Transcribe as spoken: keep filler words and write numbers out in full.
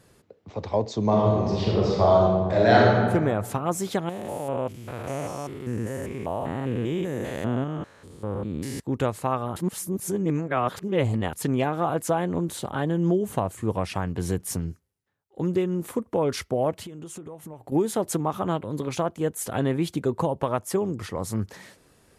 vertraut zu machen und sicheres Fahren erlernen. Für mehr Fahrsicherheit, guter Fahrer fünfstens in dem Garten der zehn Jahre alt sein und einen Mofa-Führerschein besitzen. Um den Footballsport hier in Düsseldorf noch größer zu machen, hat unsere Stadt jetzt eine wichtige Kooperation beschlossen.